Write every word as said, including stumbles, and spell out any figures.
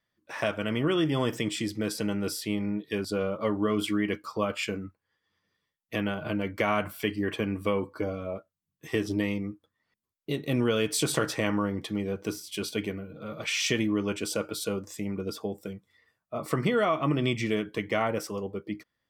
heaven. I mean, really the only thing she's missing in this scene is a, a rosary to clutch and and a, and a God figure to invoke uh, his name. It, and really, it just starts hammering to me that this is just, again, a, a shitty religious episode theme to this whole thing. Uh, from here out, I'm going to need you to, to guide us a little bit, because